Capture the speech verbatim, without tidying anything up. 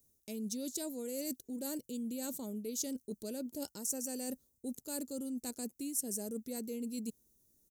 एनजीओच्या वळेरेंत Udaan India foundation उपलब्ध आसा जाल्यार उपकार करून ताका तीस हजार रुपया देणगी दी.